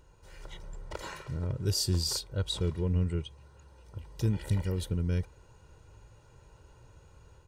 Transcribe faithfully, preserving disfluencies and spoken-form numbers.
Uh, this is episode one hundred. I didn't think I was going to make